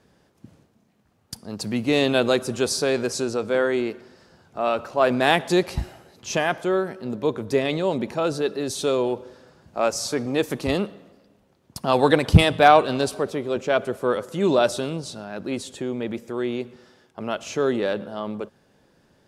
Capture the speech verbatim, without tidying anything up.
And to begin, I'd like to just say this is a very uh, climactic chapter in the book of Daniel, and because it is so uh, significant, uh, we're going to camp out in this particular chapter for a few lessons, uh, at least two, maybe three. I'm not sure yet, um, but